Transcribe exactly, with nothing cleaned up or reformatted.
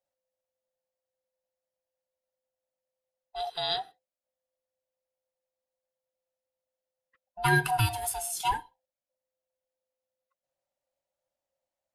Uhum. E o último vídeo você assistiu?